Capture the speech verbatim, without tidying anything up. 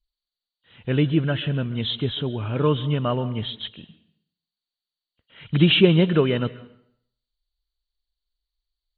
Lidi v našem městě jsou hrozně maloměstský. Když je někdo jen